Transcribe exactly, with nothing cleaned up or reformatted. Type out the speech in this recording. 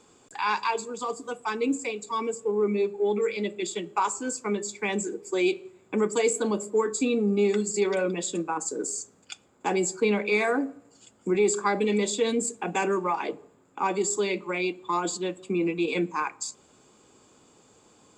Uh, as a result of the funding, Saint Thomas will remove older, inefficient buses from its transit fleet and replace them with fourteen new zero-emission buses. That means cleaner air, reduced carbon emissions, a better ride. Obviously, a great positive community impact.